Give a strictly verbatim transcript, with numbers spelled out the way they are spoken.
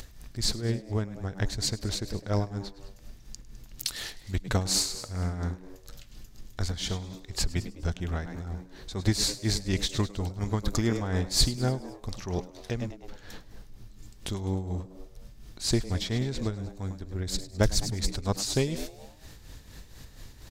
this way when my eccentricity of element, because uh, as I've shown, it's a bit buggy right now. So this is the extrude tool. I'm going to clear my C now, Control M to save my changes, but I'm going to press backspace to not save.